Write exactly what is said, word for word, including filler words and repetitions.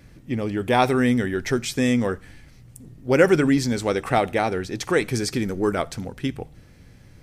you know, your gathering or your church thing or whatever the reason is why the crowd gathers, it's great because it's getting the word out to more people.